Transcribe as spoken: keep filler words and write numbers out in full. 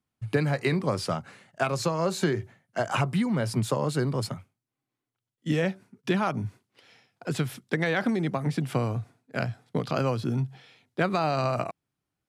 den har ændret sig. Er der så også, har biomassen så også ændret sig? Ja, det har den. Altså, dengang jeg kom ind i branchen for ja, små tredive år siden, der var